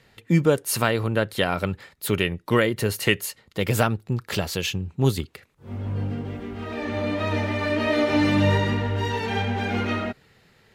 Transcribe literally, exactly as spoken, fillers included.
über zweihundert Jahren zu den Greatest Hits der gesamten klassischen Musik.